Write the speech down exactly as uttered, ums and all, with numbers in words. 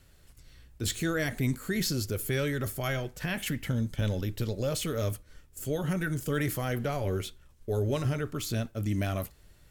The Secure Act increases the failure to file tax return penalty to the lesser of four hundred thirty-five dollars or one hundred percent of the amount of